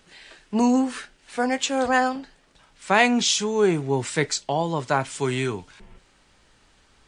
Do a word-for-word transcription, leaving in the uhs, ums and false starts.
Move furniture around? Feng Shui will fix all of that for you.